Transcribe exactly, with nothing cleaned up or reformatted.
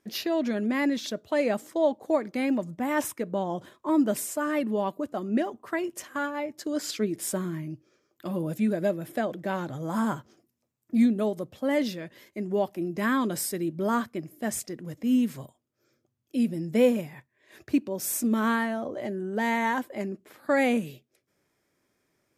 children managed to play a full court game of basketball on the sidewalk with a milk crate tied to a street sign. Oh, if you have ever felt God Allah, you know the pleasure in walking down a city block infested with evil. Even there, people smile and laugh and pray.